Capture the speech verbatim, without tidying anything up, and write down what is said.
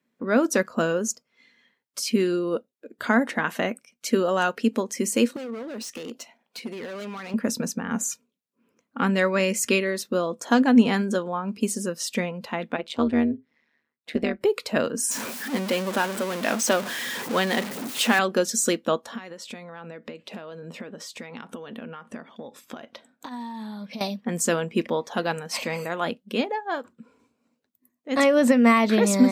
roads are closed to car traffic to allow people to safely roller skate to the early morning Christmas Mass. On their way, skaters will tug on the ends of long pieces of string tied by children to their big toes and dangled out of the window. So when a child goes to sleep, they'll tie the string around their big toe and then throw the string out the window, not their whole foot. Oh, okay. And so when people tug on the string, they're like, get up. It's I was imagining Christmas